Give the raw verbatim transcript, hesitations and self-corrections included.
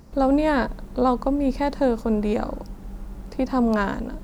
แล้วเนี่ยเราก็มีแค่เธอคนเดียวที่ทำงานอะ